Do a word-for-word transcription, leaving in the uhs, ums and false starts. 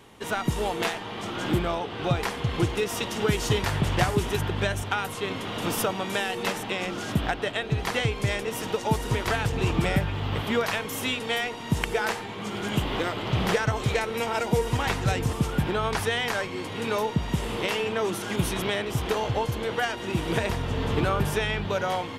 It's our format, you know, but with this situation, that was just the best option for Summer Madness. And at the end of the day, man, this is the ultimate rap league, man. If you're an M C, man, you gotta, you gotta, you gotta know how to hold a mic, like, you know what I'm saying? Like, you know, ain't no excuses, man. This is the ultimate rap league, man. You know what I'm saying? But um.